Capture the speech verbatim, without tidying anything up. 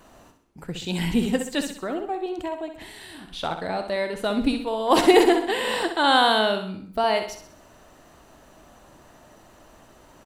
Christianity has just grown by being Catholic. Shocker out there to some people. um, but